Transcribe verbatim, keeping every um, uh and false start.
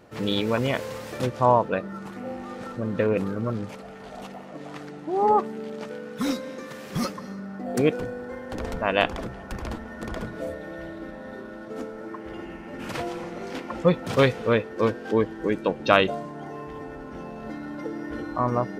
หนีวะเนี่ยไม่ชอบเลยมันเดินแล้วมันอึดได้แล้วเฮ้ยเฮ้ยเฮ้ยเฮ้ยเฮ้ยเฮ้ยตกใจเอาแล้ว